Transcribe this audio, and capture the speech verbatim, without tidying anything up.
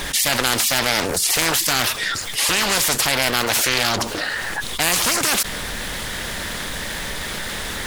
seven on seven, same stuff. He was the tight end on the field. And I think that's